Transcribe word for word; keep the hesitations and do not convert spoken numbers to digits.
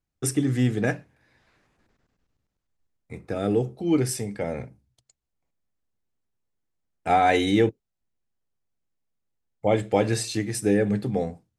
que ele vive, né? Então é loucura, assim, cara. Aí eu pode, pode assistir que esse daí é muito bom.